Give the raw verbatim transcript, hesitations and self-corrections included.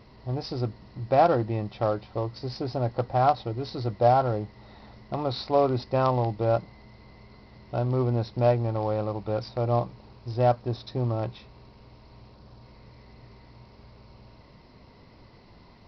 And this is a battery being charged, folks. This isn't a capacitor. This is a battery. I'm going to slow this down a little bit. I'm moving this magnet away a little bit so I don't zap this too much.